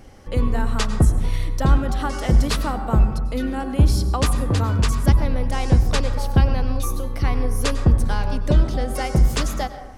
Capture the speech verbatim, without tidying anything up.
in der Hand. Damit hat er dich verbannt, innerlich ausgebrannt. Sag mir, wenn deine Freunde dich fragen, dann musst du keine Sünden tragen. Die dunkle Seite flüstert,